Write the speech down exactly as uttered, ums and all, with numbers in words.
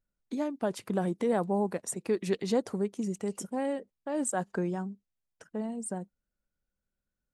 Il y a une particularité d'abord, au Ga- c'est que je- j'ai trouvé qu'ils étaient très, très accueillants, très accueillants.